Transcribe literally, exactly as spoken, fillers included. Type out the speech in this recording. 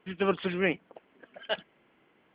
Christopher Sylvain.